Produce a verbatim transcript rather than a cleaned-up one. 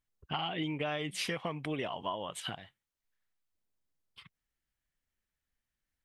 他应该切换不了吧？我猜。